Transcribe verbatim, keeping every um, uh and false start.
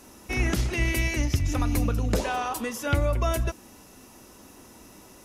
Please, please,